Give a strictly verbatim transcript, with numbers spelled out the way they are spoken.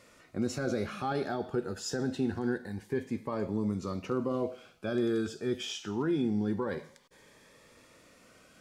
And this has a high output of one thousand seven hundred fifty-five lumens on turbo. That is extremely bright.